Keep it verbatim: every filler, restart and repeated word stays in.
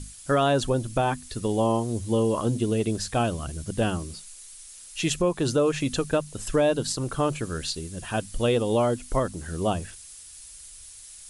Her eyes went back to the long, low, undulating skyline of the downs. She spoke as though she took up the thread of some controversy that had played a large part in her life.